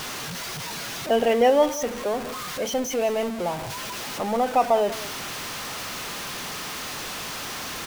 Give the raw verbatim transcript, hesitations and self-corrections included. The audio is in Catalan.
El relleu del sector és sensiblement pla, amb una capa de